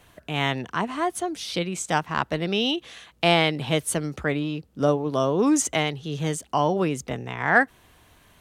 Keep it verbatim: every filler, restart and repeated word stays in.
And I've had some shitty stuff happen to me and hit some pretty low lows, and he has always been there.